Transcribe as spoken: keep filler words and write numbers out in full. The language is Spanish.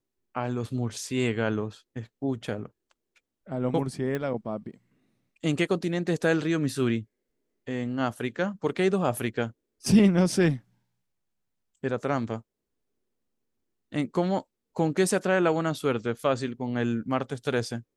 A los murciélagos, escúchalo. A los Co- murciélagos, papi. ¿En qué continente está el río Missouri? En África. ¿Por qué hay dos África? Sí, no sé. Era trampa. ¿En cómo, con qué se atrae la buena suerte? Fácil, con el martes trece.